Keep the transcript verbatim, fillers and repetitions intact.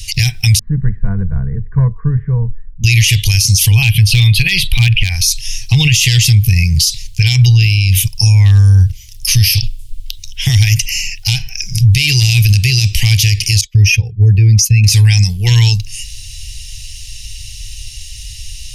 Yeah, I'm super excited about it. It's called Crucial Leadership Lessons for Life. And so on today's podcast, I want to share some things that I believe are crucial. All right. Uh, Be Love and the Be Love Project is crucial. We're doing things around the world